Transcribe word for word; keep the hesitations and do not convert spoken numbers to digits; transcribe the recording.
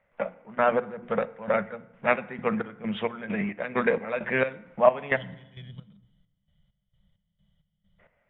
உண்ணாவிரத போராட்டம் நடத்தி கொண்டிருக்கும் சூழ்நிலை, தங்களுடைய வழக்குகள் வவுனியா